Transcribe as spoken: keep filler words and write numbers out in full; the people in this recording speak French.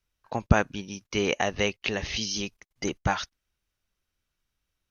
compatibilité avec la physique des particles.